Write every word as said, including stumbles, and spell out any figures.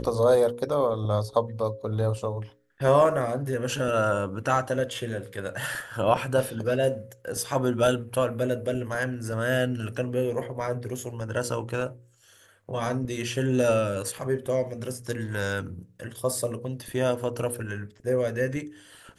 انت صغير كده ولا اصحاب كلية وشغل؟ هو انا عندي يا باشا بتاع تلات شلل كده. واحدة في البلد، اصحاب البلد بتوع البلد بقى اللي معايا من زمان، اللي كانوا بيروحوا معايا الدروس والمدرسة وكده. وعندي شلة اصحابي بتوع مدرسة ال- الخاصة اللي كنت فيها فترة في الابتدائي واعدادي.